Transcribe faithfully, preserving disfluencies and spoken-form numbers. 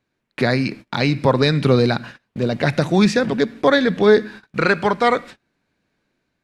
que hay ahí por dentro de la, de la casta judicial, porque por ahí le puede reportar